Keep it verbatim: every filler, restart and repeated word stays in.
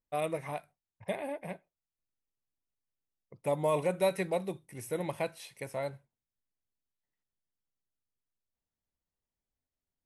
عندك حق. طب ما هو لغايه دلوقتي برضه كريستيانو ما خدش كاس عالم.